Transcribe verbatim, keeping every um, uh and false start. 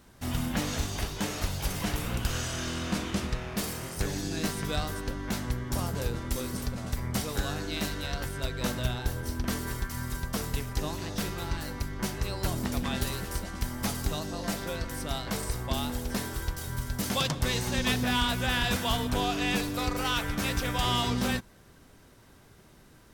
Темные звезды падают быстро, желание не загадать. И кто начинает неловко молиться, а кто-то ложится спать. Будь ты семипядей во лбу или дурак, ничего уже